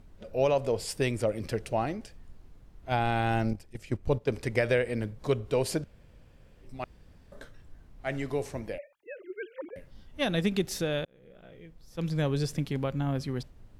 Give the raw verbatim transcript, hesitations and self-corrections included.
All of those things are intertwined. And if you put them together in a good dosage, it might work, and you go from there. Yeah, and I think it's uh, something that I was just thinking about now as you were